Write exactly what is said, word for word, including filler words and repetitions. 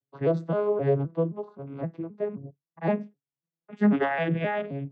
يا اسطى بتطبخ الأكل بتاعك عادي، عادي عادي.